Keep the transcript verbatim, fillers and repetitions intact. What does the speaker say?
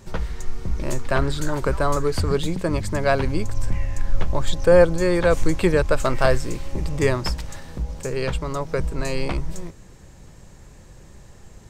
Ten žinom, kad ten labai suvaržyta, nieks negali vykti, o šita erdvė yra puikia vieta fantazijai ir idėjams. Tai aš manau, kad jinai